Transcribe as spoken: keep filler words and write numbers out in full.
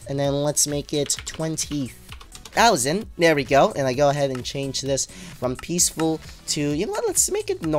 and then let's make it twenty thousand. There we go. And I go ahead and change this from peaceful to, you know what, let's make it normal.